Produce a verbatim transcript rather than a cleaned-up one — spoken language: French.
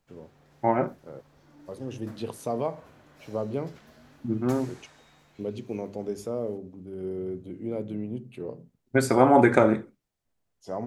tu vois. Ouais. Euh, par exemple, je vais te dire ça va, tu vas bien. Mhm. Euh, tu tu m'as dit qu'on entendait ça au bout de, de une à deux minutes, tu vois. Mais c'est vraiment décalé. C'est vraiment